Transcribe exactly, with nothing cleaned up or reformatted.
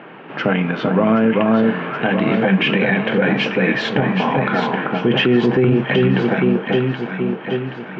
Train has arrived, and it eventually activates the stop marker, which is the end of the